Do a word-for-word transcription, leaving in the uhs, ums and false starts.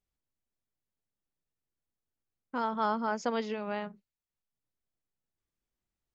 हाँ हाँ हाँ, समझ रही हूँ मैं।